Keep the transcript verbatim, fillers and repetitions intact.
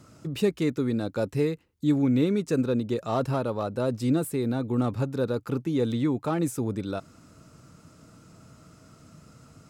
ಲಭ್ಯಕೇತುವಿನ ಕಥೆ ಇವು ನೇಮಿಚಂದ್ರನಿಗೆ ಆಧಾರವಾದ ಜಿನಸೇನ ಗುಣಭದ್ರರ ಕೃತಿಯಲ್ಲಿಯೂ ಕಾಣಿಸುವುದಿಲ್ಲ.